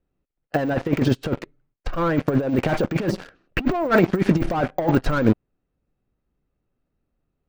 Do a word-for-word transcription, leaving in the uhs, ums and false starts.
And I think it just took time for them to catch up because people are running three fifty-five all the time.